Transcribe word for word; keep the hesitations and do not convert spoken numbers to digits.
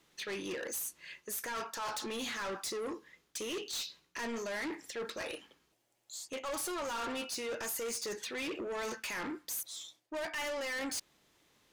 three years. The Scout taught me how to teach and learn through play. It also allowed me to assist to three world camps where I learned